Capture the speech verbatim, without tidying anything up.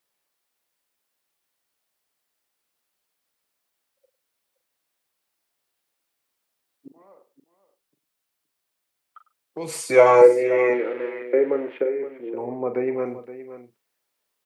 بص يعني انا دايما شايف ان هما دايما